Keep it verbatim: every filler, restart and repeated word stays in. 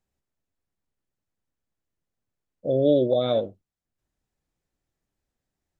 Ồ, wow.